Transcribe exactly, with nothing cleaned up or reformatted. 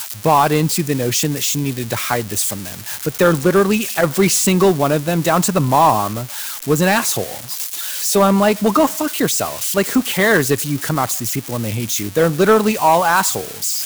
bought into the notion that she needed to hide this from them. But they're literally, every single one of them, down to the mom, was an asshole. So I'm like, well, go fuck yourself. Like, who cares if you come out to these people and they hate you? They're literally all assholes.